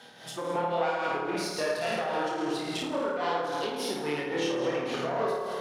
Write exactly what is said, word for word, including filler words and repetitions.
Stroke Mobile app, released at ten dollars, you will receive two hundred dollars instantly in additional winnings. Regardless